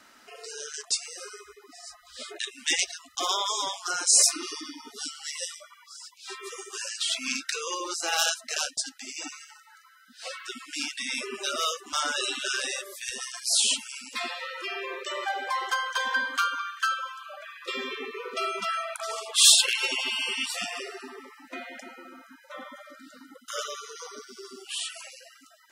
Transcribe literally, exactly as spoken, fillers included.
and make all my souvenirs. For where she goes, I've got to be. The meaning of my life is she. She. Oh, she.